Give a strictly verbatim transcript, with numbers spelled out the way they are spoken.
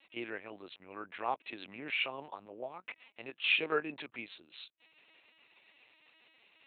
Eder Hildesmuller dropped his meerschaum on the walk, and it shivered into pieces.